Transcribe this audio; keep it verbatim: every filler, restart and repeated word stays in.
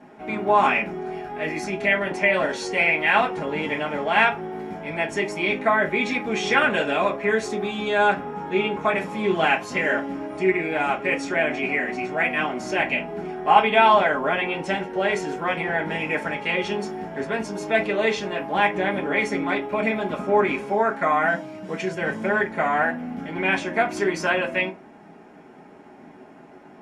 Be wide. As you see Cameron Taylor staying out to lead another lap in that sixty-eight car. Vijay Pushanda, though, appears to be uh, leading quite a few laps here due to uh, pit strategy here, as he's right now in second. Bobby Dollar, running in tenth place, has run here on many different occasions. There's been some speculation that Black Diamond Racing might put him in the forty-four car, which is their third car in the Master Cup Series side of things.